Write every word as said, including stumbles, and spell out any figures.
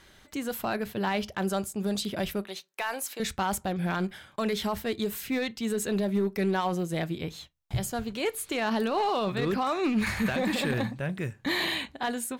diese Folge vielleicht. Ansonsten wünsche ich euch wirklich ganz viel Spaß beim Hören und ich hoffe, ihr fühlt dieses Interview genauso sehr wie ich. Erstmal, wie geht's dir? Hallo, willkommen. Gut. Dankeschön, danke. Alles super.